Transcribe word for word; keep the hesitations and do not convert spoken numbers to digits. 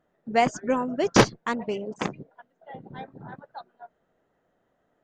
West Bromwich and Wales.